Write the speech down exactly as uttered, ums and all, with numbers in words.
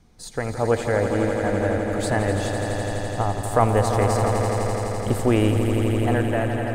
string publisher I D and the percentage um, from this JSON. If we entered that